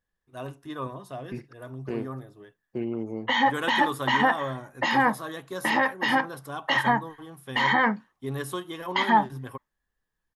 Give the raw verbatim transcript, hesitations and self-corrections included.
dar el tiro, ¿no? ¿Sabes? Sí, Eran muy sí, collones, güey. sí, sí. Yo era el que los ayudaba, entonces no sabía qué hacer, güey, sí me la estaba pasando bien feo. Y en eso llega uno de mis mejores